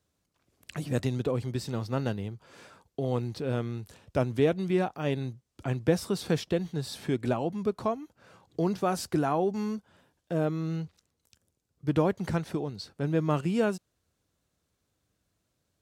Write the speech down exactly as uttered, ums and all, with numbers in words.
Ich werde den mit euch ein bisschen auseinandernehmen. Und ähm, dann werden wir ein, ein besseres Verständnis für Glauben bekommen und was Glauben ähm, bedeuten kann für uns. Wenn wir Maria